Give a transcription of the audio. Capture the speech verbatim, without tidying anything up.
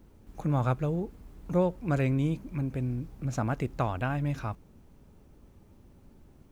คุณหมอครับแล้วโรคมะเร็งนี้มันเป็นมันสามารถติดต่อได้ไหมครับ